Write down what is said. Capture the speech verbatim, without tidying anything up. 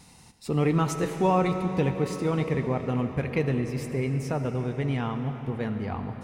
Sono rimaste fuori tutte le questioni che riguardano il perché dell'esistenza, da dove veniamo, dove andiamo.